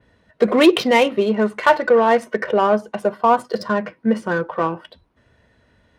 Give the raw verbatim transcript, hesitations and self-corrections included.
The Greek Navy has categorized the class as a fast attack missile craft.